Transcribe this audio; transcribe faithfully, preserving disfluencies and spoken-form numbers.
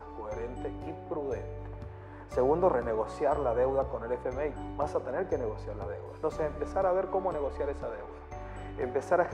coherente y prudente. Segundo, renegociar la deuda con el F M I. Vas a tener que negociar la deuda. Entonces, empezar a ver cómo negociar esa deuda. Empezar a